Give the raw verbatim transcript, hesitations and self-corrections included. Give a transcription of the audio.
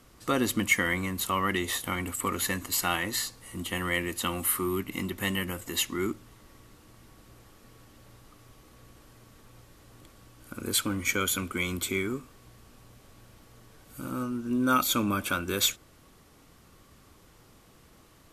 bud is maturing and it's already starting to photosynthesize and generate its own food independent of this root. Uh, this one shows some green too. Um, not so much on this.